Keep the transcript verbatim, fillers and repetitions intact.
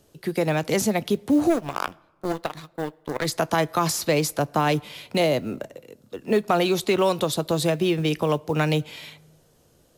kykenevät ensinnäkin puhumaan puutarhakulttuurista tai kasveista tai ne, nyt mä olin justiin Lontoossa tosiaan viime viikonloppuna, niin